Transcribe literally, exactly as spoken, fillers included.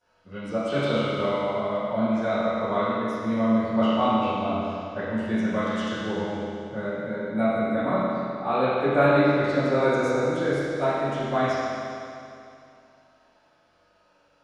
Wręcz zaprzeczę, że to oni zaatakowali, więc nie mamy, chyba że Pan może ma jakąś wiedzę bardziej szczegółową na ten temat, ale pytanie, które chciałem zadać zasadniczo, jest takie, czy Państwo